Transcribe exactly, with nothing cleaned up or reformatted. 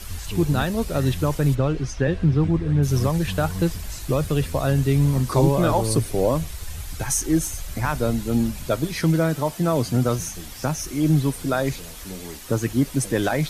guten Eindruck. Also ich glaube, Benny Doll ist selten so gut in eine Saison gestartet, läuferisch vor allen Dingen. Und kommt so, mir also auch so vor. Das ist, ja, dann, dann, da will ich schon wieder drauf hinaus, ne? dass das eben so vielleicht das Ergebnis der leicht